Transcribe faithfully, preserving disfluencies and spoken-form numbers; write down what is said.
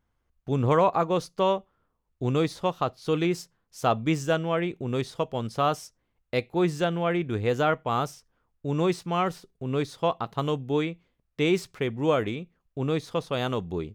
পোন্ধৰ আগষ্ট ঊনৈছশ সাতচল্লিছ, ছাব্বিছ জানুৱাৰী ঊনৈছশ পঞ্চাছ, একৈছ জানুৱাৰী দুহেজাৰ পাঁচ, ঊনৈছ মাৰ্চ ঊনৈছশ আঠান্নব্বৈ, তেইছ ফেব্ৰুৱাৰী ঊনৈছশ ছয়ান্নব্বৈ